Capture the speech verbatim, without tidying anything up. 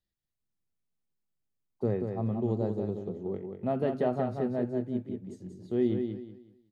对，他们落在这个水位。那再加上现在日币贬值，所以